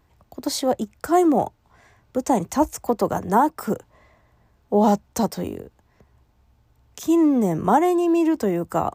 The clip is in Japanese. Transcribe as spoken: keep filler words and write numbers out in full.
今年は一回も舞台に立つことがなく終わったという、近年稀に見るというか、